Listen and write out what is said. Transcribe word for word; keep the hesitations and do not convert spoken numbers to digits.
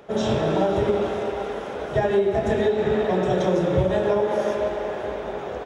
Gary Catherine contra Joseph Bonello.